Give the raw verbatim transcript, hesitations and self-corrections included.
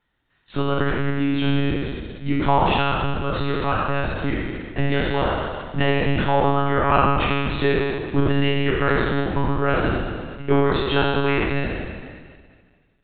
So that you call shots unless you're like that too. And guess what? They can call on your options too, within your personal presence. Yours just waiting.